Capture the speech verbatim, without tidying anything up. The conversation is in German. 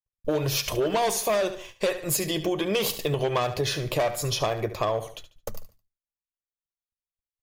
Ohne Stromausfall hätten sie die Bude nicht in romantischen Kerzenschein getaucht.